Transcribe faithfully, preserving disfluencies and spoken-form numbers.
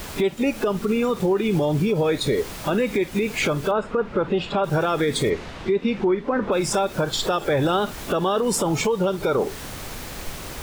કેટલીક કંપનીઓ થોડી મોંઘી હોય છે અને કેટલીક શંકાસ્પદ પ્રતિષ્ઠા ધરાવે છે, તેથી કોઈ પણ પૈસા ખર્ચતા પહેલા તમારું સંશોધન કરો.